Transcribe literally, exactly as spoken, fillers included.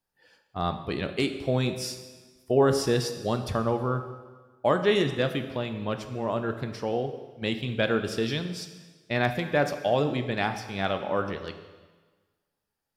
Um, but, you know, eight points, four assists, one turnover. R J is definitely playing much more under control, making better decisions. And I think that's all that we've been asking out of R J. Like,